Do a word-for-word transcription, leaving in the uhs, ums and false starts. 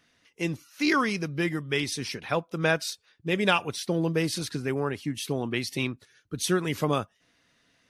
In theory, the bigger bases should help the Mets. Maybe not with stolen bases because they weren't a huge stolen base team, but certainly from a